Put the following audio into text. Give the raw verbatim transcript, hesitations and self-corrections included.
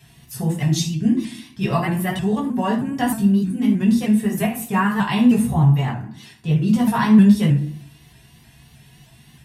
Hof entschieden. Die Organisatoren wollten, dass die Mieten in München für sechs Jahre eingefroren werden. Der Mieterverein München